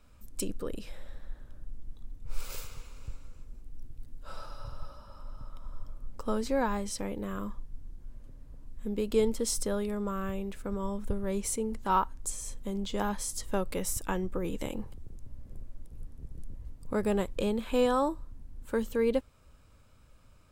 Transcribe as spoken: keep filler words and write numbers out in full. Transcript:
deeply. Close your eyes right now and begin to still your mind from all of the racing thoughts and just focus on breathing. We're going to inhale for three to